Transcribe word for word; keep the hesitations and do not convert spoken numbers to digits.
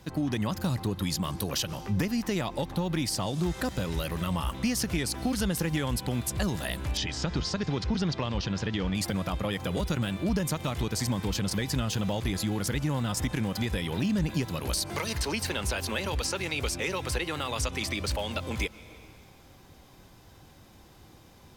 Ūdeņu atkārtotu izmantošanu. devītajā oktobrī Saldu Kapelleru namā. Piesakies kurzemesreģions punkts el vē. Šis saturs sagatavots Kurzemes plānošanas reģiona īstenotā projekta Waterman ūdens atkārtotas izmantošanas veicināšana Baltijas jūras reģionā, stiprinot vietējo līmeni ietvaros. Projekts līdzfinansēts no Eiropas Savienības, Eiropas Reģionālās attīstības fonda un tie